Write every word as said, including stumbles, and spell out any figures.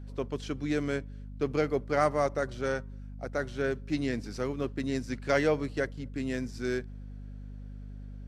To potrzebujemy dobrego prawa, a także, a także pieniędzy, zarówno pieniędzy krajowych, jak i pieniędzy